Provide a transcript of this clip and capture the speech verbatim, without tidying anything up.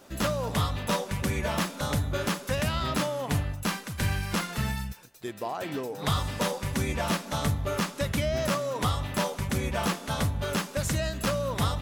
Mambo cuidando, te amo, te bailo. Mambo cuidando, te quiero. Mambo cuidando, te siento.